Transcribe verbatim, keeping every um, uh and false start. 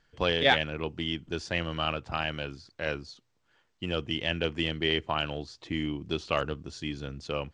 play again, yeah. it'll be the same amount of time as, as, you know, the end of the N B A finals to the start of the season. So